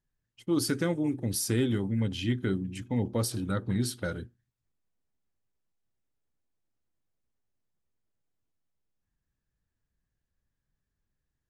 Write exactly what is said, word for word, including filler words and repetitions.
Tipo, você tem algum conselho, alguma dica de como eu posso lidar com isso, cara?